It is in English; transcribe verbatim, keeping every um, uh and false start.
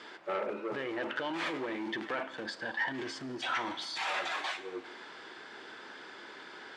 They had gone away to breakfast at Henderson's house.